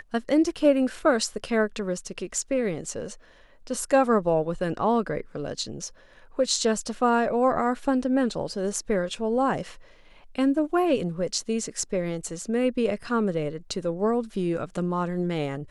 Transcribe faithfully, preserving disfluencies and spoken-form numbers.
of indicating first the characteristic experiences, discoverable within all great religions, which justify or are fundamental to the spiritual life, and the way in which these experiences may be accommodated to the world view of the modern man